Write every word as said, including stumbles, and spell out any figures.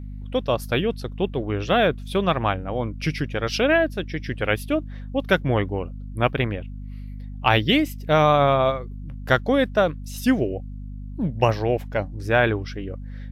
Кто-то остается, кто-то уезжает, все нормально. Он чуть-чуть расширяется, чуть-чуть растет, вот как мой город, например. А есть э, какое-то село, Бажовка, взяли уж ее.